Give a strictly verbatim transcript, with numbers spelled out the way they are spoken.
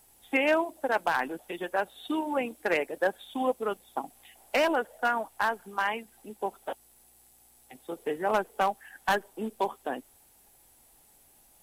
seu trabalho, ou seja, da sua entrega, da sua produção. Elas são as mais importantes, ou seja, elas são as importantes.